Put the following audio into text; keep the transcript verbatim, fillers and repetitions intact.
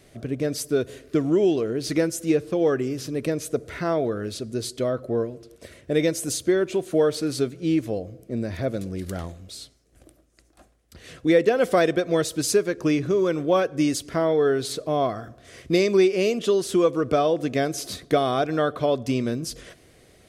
but against the, the rulers, against the authorities, and against the powers of this dark world, and against the spiritual forces of evil in the heavenly realms. We identified a bit more specifically who and what these powers are, namely angels who have rebelled against God and are called demons,